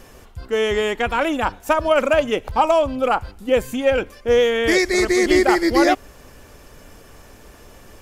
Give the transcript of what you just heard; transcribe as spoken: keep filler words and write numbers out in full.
Eh, Catalina, Samuel Reyes, Alondra, Yesiel, eh,